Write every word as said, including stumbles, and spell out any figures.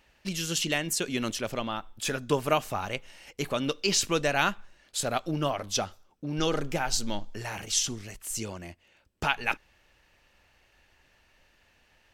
religioso silenzio, io non ce la farò, ma ce la dovrò fare, e quando esploderà sarà un'orgia, un orgasmo, la risurrezione, pa- la